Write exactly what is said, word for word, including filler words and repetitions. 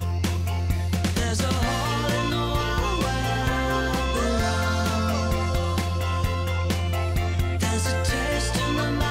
There's a hole in the wall where I belong. There's a taste in the mouth.